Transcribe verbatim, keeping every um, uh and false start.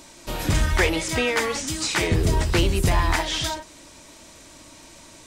Britney Spears to Baby Bash